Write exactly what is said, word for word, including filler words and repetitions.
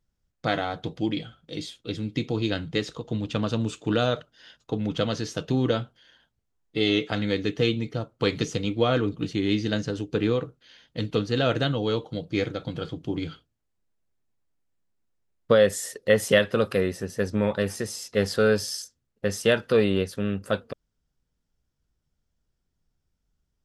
para Topuria. Es, es un tipo gigantesco con mucha masa muscular, con mucha más estatura. Eh, a nivel de técnica, pueden que estén igual o inclusive Island sea superior. Entonces, la verdad, no veo cómo pierda contra Topuria. Pues es cierto lo que dices, es, mo- es, es- eso es, es cierto y es un factor